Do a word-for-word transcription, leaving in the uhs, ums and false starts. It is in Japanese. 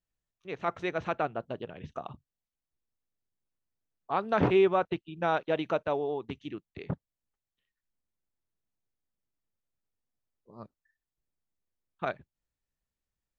ね、作戦がサタンだったじゃないですか。あんな平和的なやり方をできるって。はい。